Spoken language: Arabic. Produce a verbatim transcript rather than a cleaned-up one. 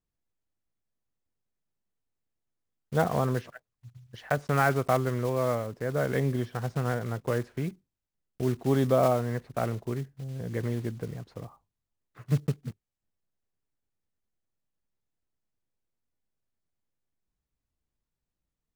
لا وانا مش مش حاسس ان انا عايز اتعلم لغة زيادة. الانجليش انا حاسس ان انا إن أنا كويس فيه، والكوري بقى انا نفسي اتعلم كوري، جميل جدا يعني بصراحة.